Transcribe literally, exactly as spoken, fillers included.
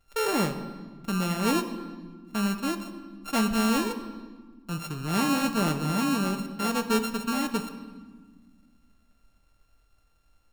Canary, Arthur, Campaign, and she ran over a long way out of reach of Maggie.